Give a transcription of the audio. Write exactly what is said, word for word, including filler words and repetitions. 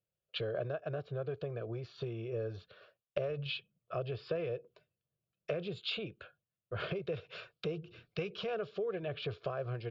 Sure. And that, and that's another thing that we see is Edge, I'll just say it, Edge is cheap, right? They, they, they can't afford an extra five hundred